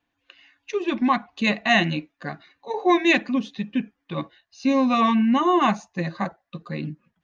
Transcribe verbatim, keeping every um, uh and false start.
Tšusõp makkea äänikkä: Koho meed lusti tutto, silla on naaste hattukain.